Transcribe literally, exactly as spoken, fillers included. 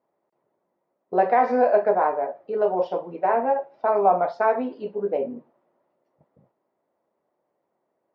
La casa acabada i la bossa buidada fan l'home savi i prudent.